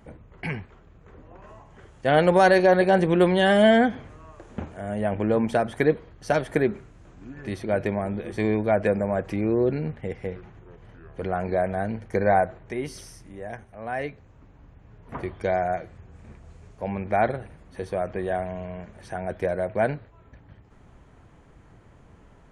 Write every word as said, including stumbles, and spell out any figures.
Jangan lupa rekan-rekan sebelumnya uh, yang belum subscribe, subscribe di Sukadyanto Madiun, hehe, berlangganan gratis ya, like juga komentar sesuatu yang sangat diharapkan.